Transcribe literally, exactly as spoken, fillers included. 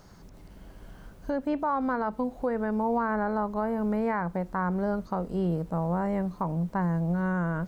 คือพี่บอมมาเราเพิ่งคุยไปเมื่อวานแล้วเราก็ยังไม่อยากไปตามเรื่องเขาอีกแต่ว่ายังของต่างอ่ะ